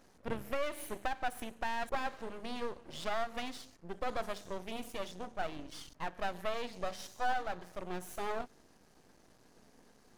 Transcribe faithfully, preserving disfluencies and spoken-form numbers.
prevê-se capacitar quatro mil jovens de todas as províncias do país, através da Escola de Formação